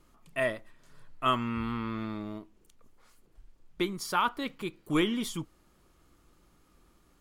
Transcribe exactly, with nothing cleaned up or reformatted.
è um, pensate che quelli su